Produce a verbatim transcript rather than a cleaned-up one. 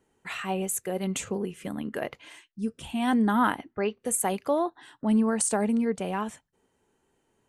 highest good and truly feeling good. You cannot break the cycle when you are starting your day off